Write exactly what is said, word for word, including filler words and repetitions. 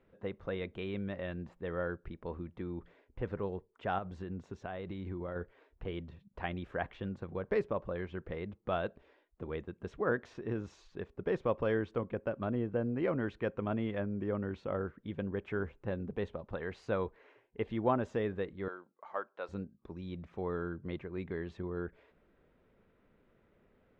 they play a game, and there are people who do pivotal jobs in society who are paid tiny fractions of what baseball players are paid. But the way that this works is if the baseball players don't get that money, then the owners get the money, and the owners are even richer than the baseball players. So if you want to say that your heart doesn't bleed for major leaguers who are